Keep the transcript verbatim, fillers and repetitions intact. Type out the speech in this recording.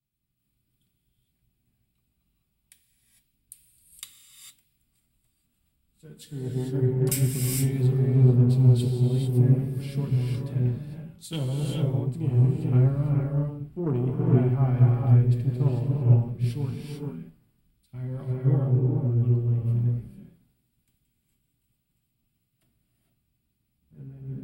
Set screw through, shorten the ten. So, so once again, higher on forty, high, high, is too tall, short, short. Higher on one, little length.